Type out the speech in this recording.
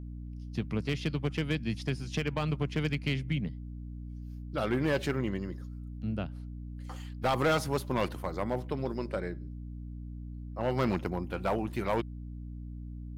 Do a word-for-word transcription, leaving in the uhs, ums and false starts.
Te plătește după ce vede, deci trebuie să cere bani după ce vede că ești bine. Da, lui nu i-a cerut nimeni nimic. Da. Dar vreau să vă spun o altă fază. Am avut o mormântare. Am avut mai multe mormântări, dar ultim, la